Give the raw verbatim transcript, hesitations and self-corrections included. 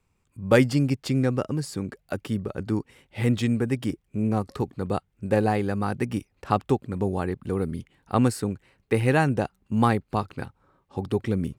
ꯕꯩꯖꯤꯡꯒꯤ ꯆꯤꯡꯅꯕ ꯑꯃꯁꯨꯡ ꯑꯀꯤꯕ ꯑꯗꯨ ꯍꯦꯟꯖꯤꯟꯕꯗꯒꯤ ꯉꯥꯛꯊꯣꯛꯅꯕ ꯗꯂꯥꯏ ꯂꯃꯥꯗꯒꯤ ꯊꯥꯞꯇꯣꯛꯅꯕ ꯋꯥꯔꯦꯞ ꯂꯧꯔꯝꯃꯤ ꯑꯃꯁꯨꯡ ꯇꯦꯍꯔꯥꯟꯗ ꯃꯥꯏ ꯄꯥꯛꯅ ꯍꯧꯗꯣꯛꯂꯝꯃꯤ꯫